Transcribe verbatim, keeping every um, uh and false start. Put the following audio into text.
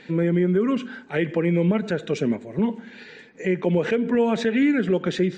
medio millón de euros a ir poniendo en marcha estos semáforos, ¿no? Eh, como ejemplo a seguir es lo que se hizo